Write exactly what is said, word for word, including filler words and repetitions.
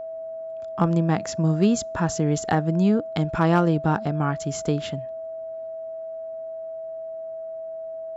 Omnimax Movies, Pasir Ris Avenue, and Paya Lebar M R T Station.